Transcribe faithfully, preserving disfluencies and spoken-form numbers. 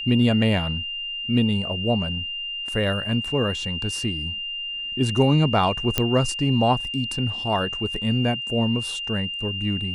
Many a man, many a woman, fair and flourishing to see, is going about with a rusty, moth-eaten heart within that form of strength or beauty.